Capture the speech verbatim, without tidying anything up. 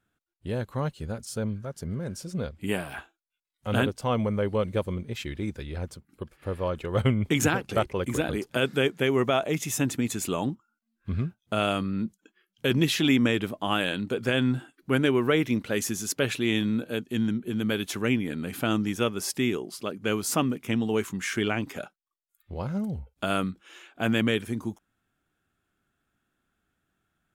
Yeah, crikey, that's um, that's immense, isn't it? Yeah. And, and at a time when they weren't government issued either, you had to pr- provide your own exactly, battle equipment. Exactly. Uh, they they were about eighty centimetres long, mm-hmm. um, initially made of iron, but then when they were raiding places, especially in uh, in the in the Mediterranean, they found these other steels. Like there was some that came all the way from Sri Lanka. Wow. Um, and they made a thing called